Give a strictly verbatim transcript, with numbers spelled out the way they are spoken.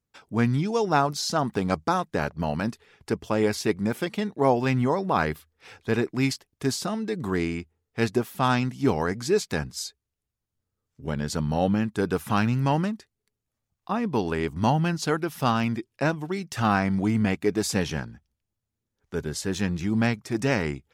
When you allowed something about that moment to play a significant role in your life that at least to some degree has defined your existence. When is a moment a defining moment? I believe moments are defined every time we make a decision. The decisions you make today